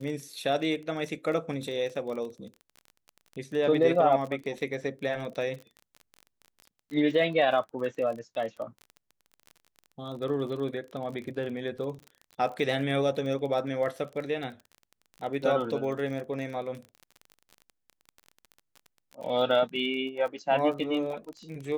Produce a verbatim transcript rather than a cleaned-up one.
Means शादी एकदम ऐसी कड़क होनी चाहिए, ऐसा बोला उसने। इसलिए तो अभी देख देखो रहा हूँ अभी आपको कैसे कैसे प्लान होता है। मिल जाएंगे यार आपको वैसे वाले स्काई शॉट। हाँ ज़रूर ज़रूर, देखता हूँ अभी किधर मिले तो। आपके ध्यान में होगा तो मेरे को बाद में व्हाट्सअप कर देना। अभी तो आप जरूर तो बोल जरूर। रहे मेरे को नहीं मालूम। और अभी अभी शादी और के दिन का कुछ जो